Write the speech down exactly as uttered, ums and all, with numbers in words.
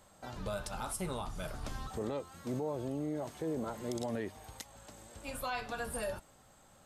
but uh, I've seen a lot better. So look, you boys in New York City might need one of these. He's like, what is it?